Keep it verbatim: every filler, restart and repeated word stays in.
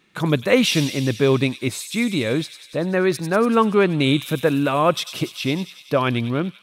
accommodation in the building is studios, then there is no longer a need for the large kitchen, dining room,